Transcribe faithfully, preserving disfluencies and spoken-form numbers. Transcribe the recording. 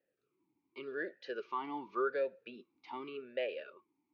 En route to the final Virgo beat Tony Mayo.